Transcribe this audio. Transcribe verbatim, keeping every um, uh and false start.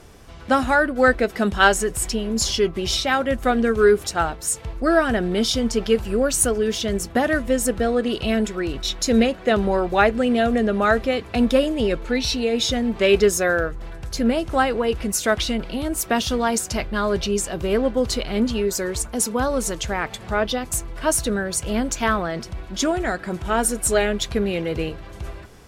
The hard work of composites teams should be shouted from the rooftops. We're on a mission to give your solutions better visibility and reach, to make them more widely known in the market and gain the appreciation they deserve. To make lightweight construction and specialized technologies available to end users, as well as attract projects, customers, and talent, join our Composites Lounge community.